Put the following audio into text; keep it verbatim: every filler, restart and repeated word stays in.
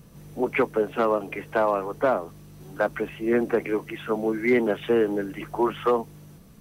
muchos pensaban que estaba agotado. La presidenta creo que hizo muy bien ayer en el discurso